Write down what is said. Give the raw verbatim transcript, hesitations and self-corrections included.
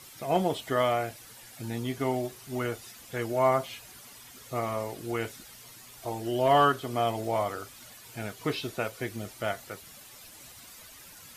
it's almost dry, and then you go with a wash uh, with a large amount of water, and it pushes that pigment back. That